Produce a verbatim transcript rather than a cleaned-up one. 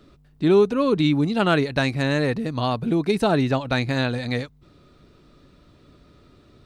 ဒီလိုသူတို့ဒီဝန်ကြီးဌာနတွေအတိုင်ခံရတဲ့တဲမှာဘယ်လိုကိစ္စတွေကြောင့်အတိုင်ခံရလဲငယ်